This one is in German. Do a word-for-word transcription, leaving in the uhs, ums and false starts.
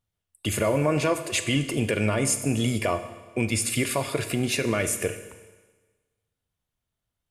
Die Frauenmannschaft spielt in der Naisten Liiga und ist vierfacher finnischer Meister.